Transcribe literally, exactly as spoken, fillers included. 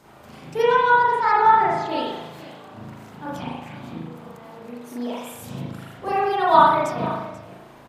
Do you know what is on the street? Okay. Yes. Where are we going to walk her to?